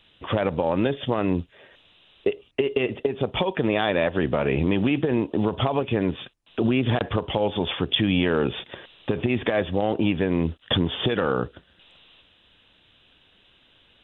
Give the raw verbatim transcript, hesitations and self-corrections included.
incredible. And this one, it, it, it's a poke in the eye to everybody. I mean, we've been Republicans, we've had proposals for two years that these guys won't even consider